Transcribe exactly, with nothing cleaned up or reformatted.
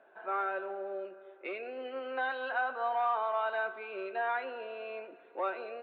يفعلون إن الأبرار لفي نعيم وإن